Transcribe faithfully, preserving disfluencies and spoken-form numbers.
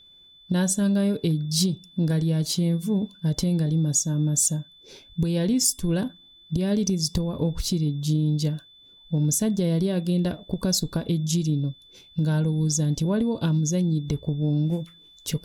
n'asangayo eggi nga lya kyenvu ate nga limasaamasa. Bwe yalisitula lyali lizitowa okukira ejjinja. Omusajja yali agenda kukasuka eggi lino ng'alowooza nti waliwo amuzannyidde ku bwongo.